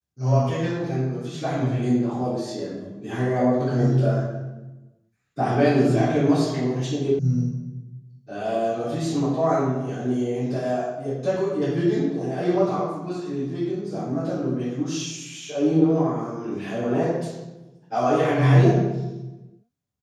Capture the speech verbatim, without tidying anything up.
هو كده كده كان مفيش لحمة في الهند خالص يعني، دي حاجة برضو كانت امم. آه، تعبانة في الأكل المصري، كان وحشني جدا. امم. آه مفيش مطاعم يعني، انت يا بتاكل يا فيجن يعني، أي مطعم في جزء للفيجنز عامة اللي ما بياكلوش أي نوع من الحيوانات أو أي حاجة امم. حية.